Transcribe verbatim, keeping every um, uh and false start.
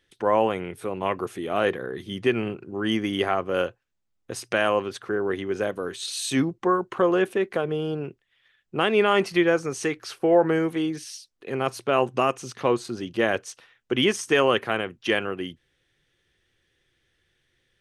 sprawling filmography either. He didn't really have a a spell of his career where he was ever super prolific. I mean, ninety-nine to two thousand six, four movies in that spell, that's as close as he gets. But he is still a kind of generally